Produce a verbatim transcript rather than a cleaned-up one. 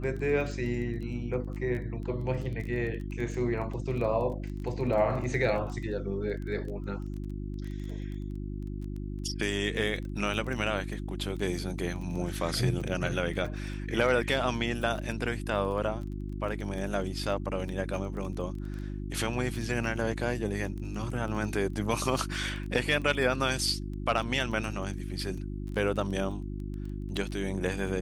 Vete así los que nunca me imaginé que, que se hubieran postulado, postularon y se quedaron así que ya lo de, de una. Sí, eh, no es la primera vez que escucho que dicen que es muy fácil ganar la beca. Y la verdad que a mí la entrevistadora para que me den la visa para venir acá me preguntó, ¿y fue muy difícil ganar la beca? Y yo le dije, no realmente, tipo, es que en realidad no es, para mí al menos no es difícil, pero también yo estudio inglés desde